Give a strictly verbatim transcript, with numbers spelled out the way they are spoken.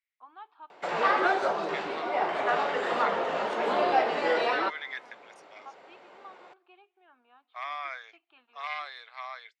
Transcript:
Onlar tatlı. Böyle getirmesi lazım. Tatlıyı bizim almamız gerekmiyor mu ya? Çünkü hayır. Hayır, hayır.